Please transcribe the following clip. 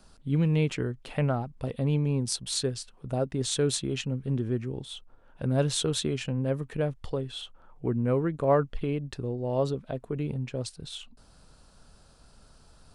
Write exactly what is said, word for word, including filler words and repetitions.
Human nature cannot by any means subsist without the association of individuals, and that association never could have place were no regard paid to the laws of equity and justice.